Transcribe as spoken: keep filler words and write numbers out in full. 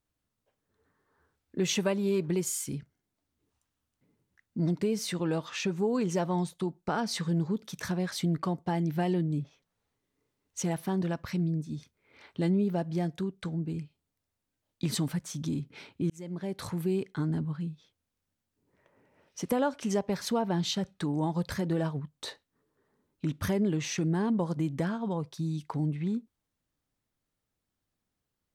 Le chevalier est blessé. Montés sur leurs chevaux, ils avancent au pas sur une route qui traverse une campagne vallonnée. C'est la fin de l'après-midi. La nuit va bientôt tomber. Ils sont fatigués. Ils aimeraient trouver un abri. C'est alors qu'ils aperçoivent un château en retrait de la route. Ils prennent le chemin bordé d'arbres qui y conduit.